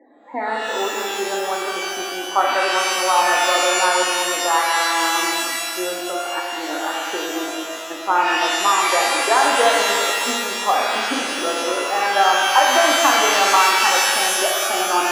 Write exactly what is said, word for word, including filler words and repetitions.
Parents always be the ones with the speaking part. Every once in a while, my brother and I would be in the background doing some you know, activity and finally like, Mom, Dad, you gotta get me the speaking part. and um, I've been kind of in their mind, kind of playing, playing on